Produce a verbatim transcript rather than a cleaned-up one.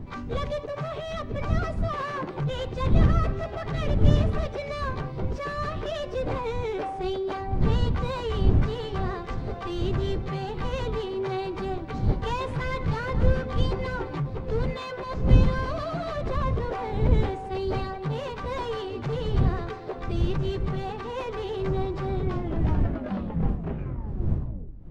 लगे तुम्हें अपना सा, ये चल हाथ पकड़ के सजना, चाहे जिधर सैया है गई जिया, तेरी पहली नजर कैसा जादू किया, तूने मुझ पे ओ जादूगर, सैया है गई जिया, तेरी पहली नजर।